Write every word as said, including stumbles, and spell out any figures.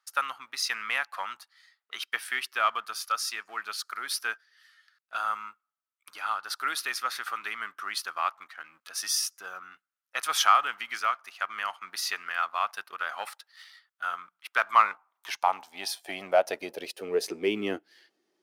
dass dann noch ein bisschen mehr kommt. Ich befürchte aber, dass das hier wohl das größte, ähm, ja, das größte ist, was wir von Damian Priest erwarten können. Das ist ähm, etwas schade, wie gesagt, ich habe mir auch ein bisschen mehr erwartet oder erhofft. Ähm, ich bleibe mal gespannt, wie es für ihn weitergeht Richtung WrestleMania.